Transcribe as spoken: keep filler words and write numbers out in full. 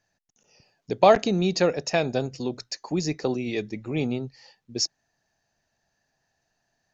The parking meter attendant looked quizzically at the grinning beside